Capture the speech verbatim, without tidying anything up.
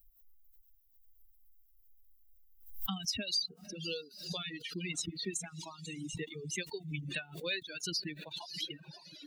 嗯，确实，就是关于处理情绪相关的一些有一些共鸣的，我也觉得这是一部好片。